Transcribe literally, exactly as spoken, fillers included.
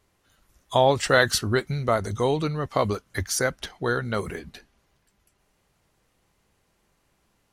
All tracks written by The Golden Republic except where noted.